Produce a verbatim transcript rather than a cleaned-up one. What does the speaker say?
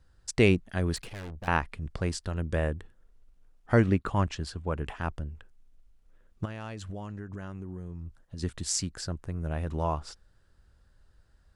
state, I was carried back and placed on a bed, hardly conscious of what had happened. My eyes wandered round the room as if to seek something that I had lost.